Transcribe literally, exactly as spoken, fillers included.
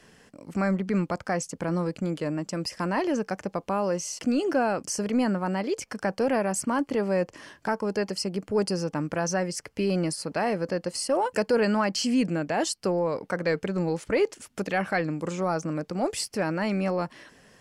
В моем любимом подкасте про новые книги на тему психоанализа как-то попалась книга современного аналитика, которая рассматривает, как вот эта вся гипотеза там, про зависть к пенису, да, и вот это все, которая, ну, очевидно, да, что, когда ее придумал Фрейд в патриархальном буржуазном этом обществе, она имела